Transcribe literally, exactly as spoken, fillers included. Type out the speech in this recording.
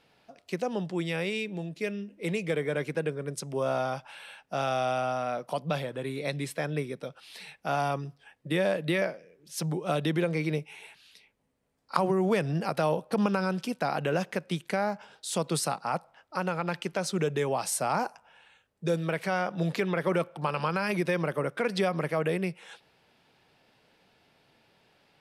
kita mempunyai mungkin, ini gara-gara kita dengerin sebuah uh, khotbah ya dari Andy Stanley gitu. Um, dia dia sebu, uh, dia bilang kayak gini, our win atau kemenangan kita adalah ketika suatu saat anak-anak kita sudah dewasa dan mereka mungkin mereka udah kemana-mana gitu ya, mereka udah kerja, mereka udah ini.